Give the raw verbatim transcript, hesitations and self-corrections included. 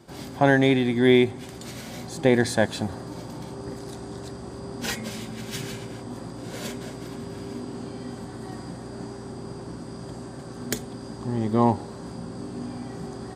one hundred eighty degree stator section. There you go.